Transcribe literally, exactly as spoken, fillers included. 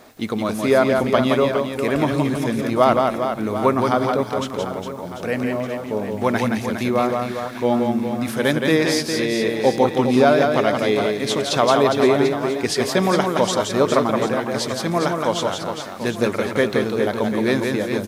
Y como decía mi compañero, queremos incentivar los buenos hábitos pues, con, con premios, con buenas iniciativas, con diferentes eh, oportunidades para que esos chavales vean que si hacemos las cosas de otra manera, que si hacemos las cosas desde el respeto, desde la convivencia, desde